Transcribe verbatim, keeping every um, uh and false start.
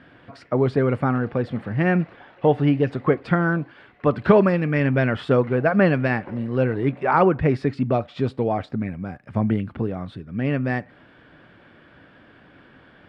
I wish they would have found a replacement for him. Hopefully he gets a quick turn. But the co-main and main event are so good. That main event, I mean, literally, I would pay sixty bucks just to watch the main event, if I'm being completely honest with you. The main event